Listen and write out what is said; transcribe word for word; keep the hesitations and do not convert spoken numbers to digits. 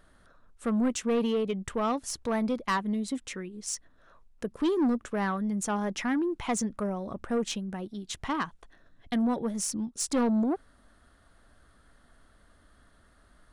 from which radiated twelve splendid avenues of trees. The queen looked round and saw a charming peasant girl approaching by each path, and what was still more